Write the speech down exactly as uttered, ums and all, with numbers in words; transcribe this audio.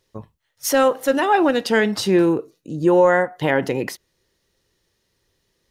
So, so now I want to turn to your parenting experience.